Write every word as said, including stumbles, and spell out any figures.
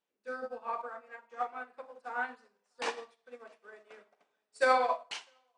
durable hopper. I mean, I've dropped mine a couple of times and it still looks pretty much brand new. So